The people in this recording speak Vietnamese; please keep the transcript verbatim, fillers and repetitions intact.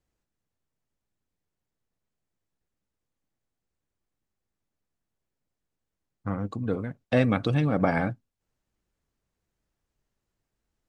Ờ, cũng được á. Ê mà tôi thấy ngoài bà á,